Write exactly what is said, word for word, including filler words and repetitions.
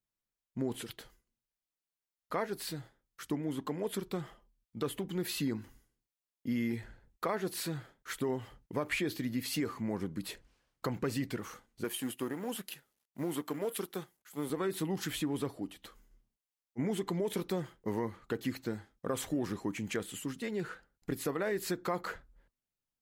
Моцарт. Кажется, что музыка Моцарта доступна всем. И кажется, что вообще среди всех, может быть, композиторов за всю историю музыки, музыка Моцарта, что называется, лучше всего заходит. Музыка Моцарта в каких-то расхожих очень часто суждениях представляется как